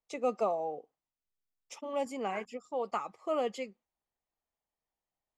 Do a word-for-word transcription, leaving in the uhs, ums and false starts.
这个狗冲了进来之后，打破了这